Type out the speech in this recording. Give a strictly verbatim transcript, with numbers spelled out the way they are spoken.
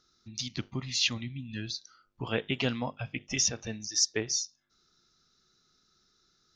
dits de pollution lumineuse pourrait également affecter certaines espèces.